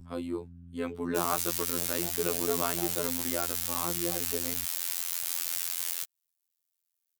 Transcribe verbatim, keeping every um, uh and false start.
ஐயோ, என் புள்ள ஆசைப்படுற சைக்கிளை கூட வாங்கி தர முடியாத பாவியா இருக்கனே.